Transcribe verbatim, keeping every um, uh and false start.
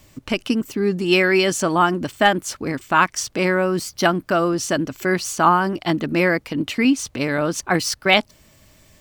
picking through the areas along the fence where fox sparrows, juncos, and the first song and American tree sparrows are scratching.